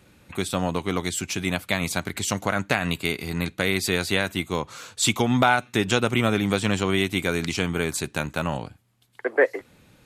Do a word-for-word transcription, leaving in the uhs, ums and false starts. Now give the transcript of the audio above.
in questo modo quello che succede in Afghanistan, perché sono quaranta anni che nel paese asiatico si combatte già da prima dell'invasione sovietica del dicembre del settantanove. Beh,